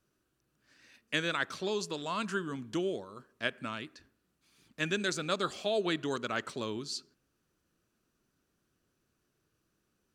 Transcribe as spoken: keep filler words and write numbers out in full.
And then I close the laundry room door at night. And then there's another hallway door that I close.